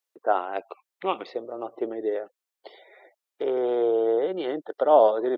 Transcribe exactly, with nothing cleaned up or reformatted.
Ecco. No, mi sembra un'ottima idea. E, e niente, però ti